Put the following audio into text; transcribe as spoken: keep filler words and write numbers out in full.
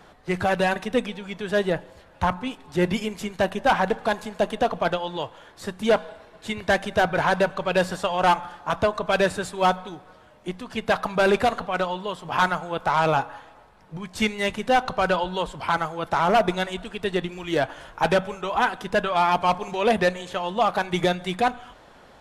Ya keadaan kita gitu-gitu saja. Tapi jadiin cinta kita, hadapkan cinta kita kepada Allah. Setiap cinta kita berhadap kepada seseorang atau kepada sesuatu, itu kita kembalikan kepada Allah Subhanahu wa ta'ala. Bucinnya kita kepada Allah Subhanahu wa ta'ala, dengan itu kita jadi mulia. Adapun doa, kita doa apapun boleh dan insya Allah akan digantikan